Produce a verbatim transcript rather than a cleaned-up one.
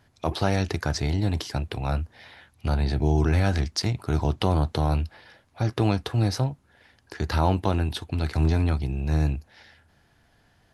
어플라이 할 때까지 일 년의 기간 동안 나는 이제 뭐를 해야 될지, 그리고 어떠한 어떠한 활동을 통해서 그 다음번은 조금 더 경쟁력 있는